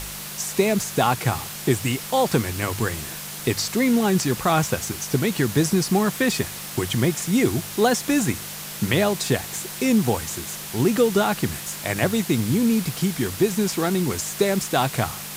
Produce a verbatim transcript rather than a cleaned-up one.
Stamps dot com is the ultimate no-brainer. It streamlines your processes to make your business more efficient, which makes you less busy. Mail checks, invoices, legal documents, and everything you need to keep your business running with Stamps dot com.